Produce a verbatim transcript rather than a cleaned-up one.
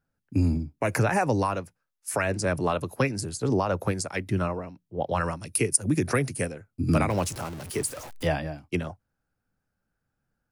Mm. Right? Because I have a lot of friends, I have a lot of acquaintances. There's a lot of acquaintances I do not around, want around my kids. Like we could drink together, mm. but I don't want you talking to my kids though. Yeah, yeah. You know?